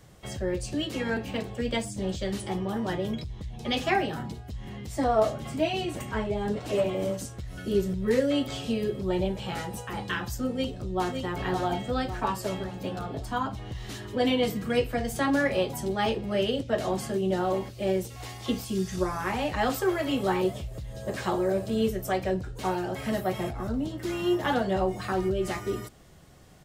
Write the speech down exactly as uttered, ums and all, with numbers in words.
For a two-week Euro trip, three destinations, and one wedding, and a carry-on. So today's item is these really cute linen pants. I absolutely love them. I love the like crossover thing on the top. Linen is great for the summer. It's lightweight, but also, you know, is keeps you dry. I also really like the color of these. It's like a uh, kind of like an army green. I don't know how you exactly